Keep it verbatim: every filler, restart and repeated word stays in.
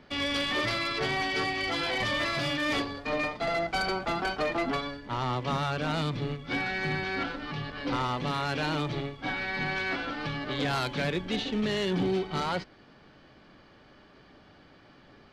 आवारा हूँ आवारा हूँ या गर्दिश में हूँ आस